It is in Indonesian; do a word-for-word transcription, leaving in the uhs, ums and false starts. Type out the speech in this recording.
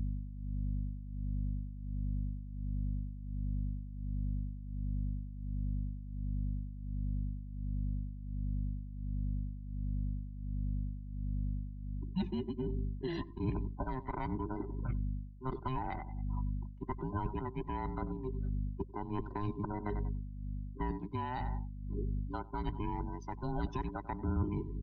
Satu cari makan dulu,